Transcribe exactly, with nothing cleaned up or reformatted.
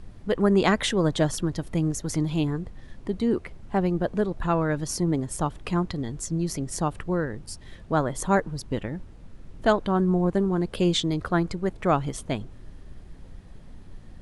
But when the actual adjustment of things was in hand, the Duke, having but little power of assuming a soft countenance and using soft words, while his heart was bitter, felt on more than one occasion inclined to withdraw his thanks.